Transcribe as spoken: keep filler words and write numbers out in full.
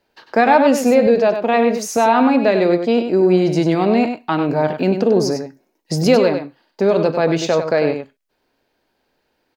Корабль следует отправить в самый далекий и уединенный ангар интрузы. «Сделаем», – твердо пообещал Каир.